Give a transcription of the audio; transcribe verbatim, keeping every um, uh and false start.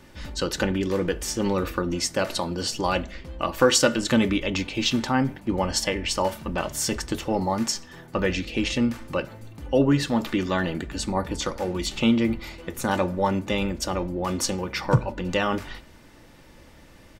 So it's going to be a little bit similar for these steps on this slide. Uh, first step is going to be education time. You want to set yourself about six to twelve months of education, but always want to be learning because markets are always changing. It's not a one thing, it's not a one single chart up and down.